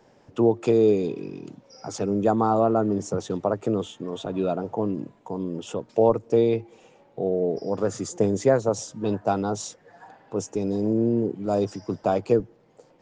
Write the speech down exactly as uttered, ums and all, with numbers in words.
tuvo que hacer un llamado a la administración para que nos, nos ayudaran con, con soporte o, o resistencia. Esas ventanas pues tienen la dificultad de que